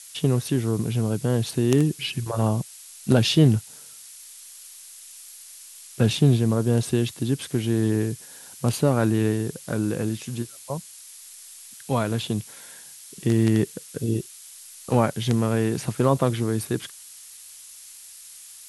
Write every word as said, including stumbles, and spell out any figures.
Chine aussi, je- j'aimerais bien essayer. J'ai ma... La Chine. La Chine, j'aimerais bien essayer, je t'ai dit, parce que j'ai... Ma sœur, elle est... elle, elle étudie là-bas. Ouais, la Chine. Et, et ouais, j'aimerais... Ça fait longtemps que je veux essayer, parce